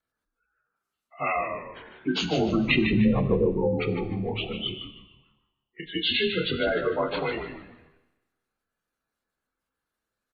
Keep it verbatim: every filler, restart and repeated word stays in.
Uh, it's probably children now, but overall children will be more expensive. It's, it's cheaper today, but by twenty